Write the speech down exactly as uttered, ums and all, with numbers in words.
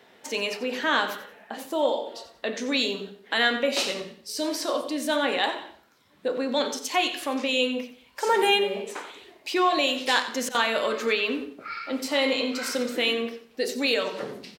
Is we have a thought, a dream, an ambition, some sort of desire that we want to take from being, come on in, purely that desire or dream and turn it into something that's real,